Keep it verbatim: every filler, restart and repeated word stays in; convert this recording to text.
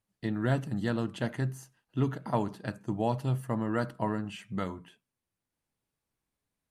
in red and yellow jackets look out at the water from a red orange boat.